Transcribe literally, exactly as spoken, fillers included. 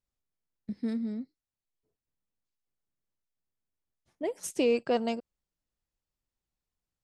हम्म हम्म। नहीं, स्टे करने का।